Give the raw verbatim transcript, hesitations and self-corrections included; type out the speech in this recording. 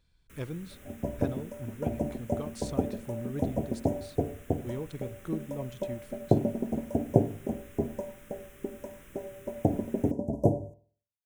Evans, Pennell and Rennick have got sight for meridian distance. We ought to get a good longitude fix.